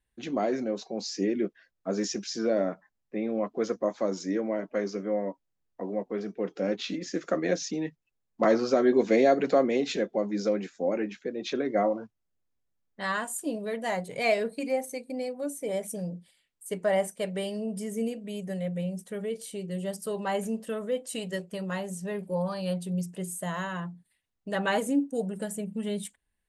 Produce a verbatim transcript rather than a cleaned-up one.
demais, né, os conselhos. Às vezes você precisa, tem uma coisa para fazer, uma para resolver uma, alguma coisa importante, e você fica meio assim, né? Mas os amigos vêm e abrem tua mente, né, com a visão de fora, é diferente e legal, né? Ah, sim, verdade. É, eu queria ser que nem você, assim, você parece que é bem desinibido, né? Bem extrovertido. Eu já sou mais introvertida, tenho mais vergonha de me expressar, ainda mais em público, assim, com gente